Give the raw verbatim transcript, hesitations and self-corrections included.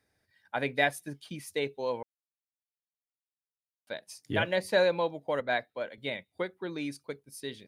I think that's the key staple of offense. Yep. Not necessarily a mobile quarterback, but again, quick release, quick decision.